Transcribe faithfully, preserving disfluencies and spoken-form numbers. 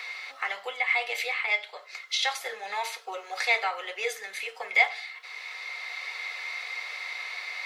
على كل حاجة في حياتكم. الشخص المنافق والمخادع واللي بيظلم فيكم ده